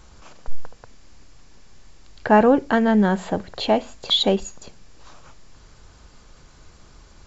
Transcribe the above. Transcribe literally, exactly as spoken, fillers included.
король ананасов часть шесть